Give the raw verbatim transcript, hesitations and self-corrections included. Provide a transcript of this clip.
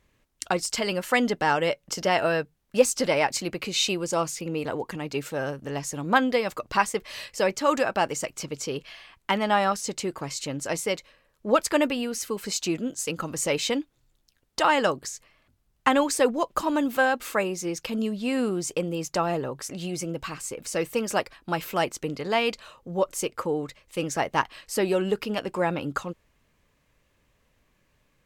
I was telling a friend about it today, or yesterday actually, because she was asking me, like, what can I do for the lesson on Monday? I've got passive. So I told her about this activity. And then I asked her two questions. I said, what's going to be useful for students in conversation? Dialogues. And also, what common verb phrases can you use in these dialogues using the passive? So things like, my flight's been delayed, what's it called? Things like that. So you're looking at the grammar in context.